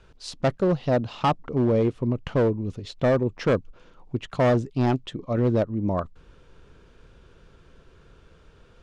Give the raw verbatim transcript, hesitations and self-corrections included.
Specklehead hopped away from a toad with a startled chirp, which caused Ant to utter that remark.